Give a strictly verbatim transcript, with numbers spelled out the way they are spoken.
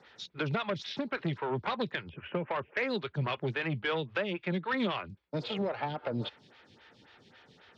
there's not much sympathy for Republicans who so far failed to come up with any bill they can agree on. This is what happens